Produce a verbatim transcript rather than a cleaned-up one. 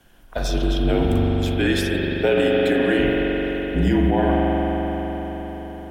As it is known, is based in Ballygarreen, Newark.